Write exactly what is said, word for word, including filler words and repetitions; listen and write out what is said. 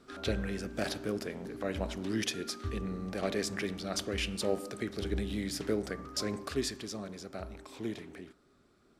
Generally is a better building, very much rooted in the ideas and dreams and aspirations of the people that are going to use the building. So inclusive design is about including people.